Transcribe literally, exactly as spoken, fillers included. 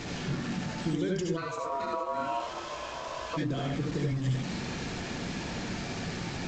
You lived your life and died for things.